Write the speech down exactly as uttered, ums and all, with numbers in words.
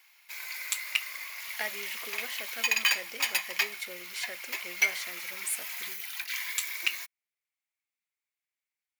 Abaijukuru bashatu ab'omukade bakarya ebicoori bishatu ebi bashangire omu safuriya.